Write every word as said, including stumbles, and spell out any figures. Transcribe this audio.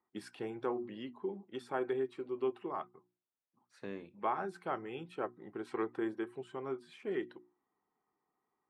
esquenta o bico e sai derretido do outro lado. Sei. Basicamente, a impressora três D funciona desse jeito.